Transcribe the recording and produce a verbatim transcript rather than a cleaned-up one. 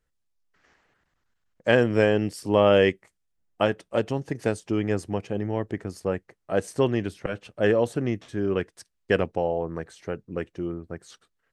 And then it's like I I don't think that's doing as much anymore because like I still need to stretch. I also need to like get a ball and like stretch like do like